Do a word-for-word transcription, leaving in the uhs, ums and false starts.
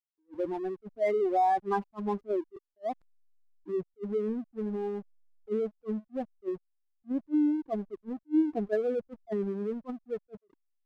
de momento fue el lugar más famoso de TikTok, y estoy buenísimo. Ellos conciertos, no tienen conciertos, no tienen conciertos para ningún concierto,